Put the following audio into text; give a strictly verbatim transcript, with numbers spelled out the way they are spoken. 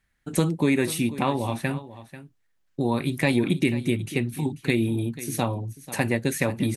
正规的渠道，我好像我应该有一点点天赋，可以至少参加个小比